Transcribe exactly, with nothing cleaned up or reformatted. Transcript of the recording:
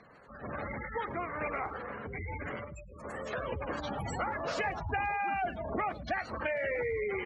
Ancestors, protect me!